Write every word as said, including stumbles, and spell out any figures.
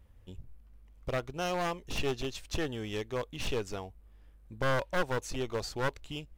Pragnęłam siedzieć w cieniu Jego i siedzę, bo owoc Jego słodki